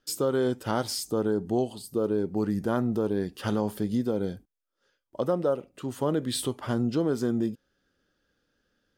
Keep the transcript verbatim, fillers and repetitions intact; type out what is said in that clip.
داره، ترس داره، بغض داره، بریدن داره، کلافگی داره. آدم در طوفان بیست و پنجم زندگی